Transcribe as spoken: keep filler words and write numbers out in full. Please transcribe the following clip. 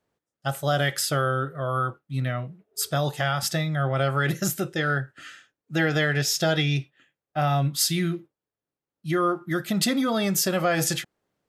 athletics or, or, you know, spell casting or whatever it is that they're, they're there to study. Um, so you, you're, you're continually incentivized to